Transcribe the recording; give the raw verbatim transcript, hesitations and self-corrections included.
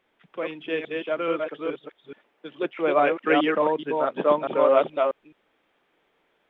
playing Chasing Shadows, because there's, there's literally like three-year-olds in that song, so that's not